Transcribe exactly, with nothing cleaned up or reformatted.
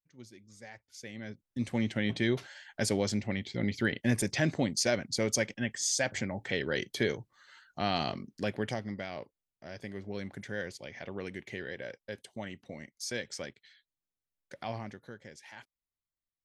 was the exact same as in twenty twenty-two as it was in twenty twenty-three, and it's a ten point seven, so it's like an exceptional K rate too. Um like we're talking about, I think it was William Contreras like had a really good K rate at, at twenty point six. Like Alejandro Kirk has half